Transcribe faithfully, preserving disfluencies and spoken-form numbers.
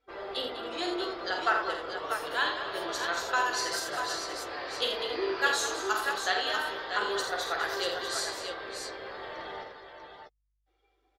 incluyendo la parte proporcional de nuestras pagas extras. En ningún caso afectaría a nuestras vacaciones.